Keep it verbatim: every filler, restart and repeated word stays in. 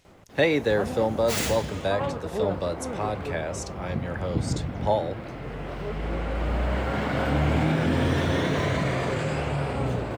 Hey there, Film Buds. Welcome back to the Film Buds podcast. I'm your host, Paul.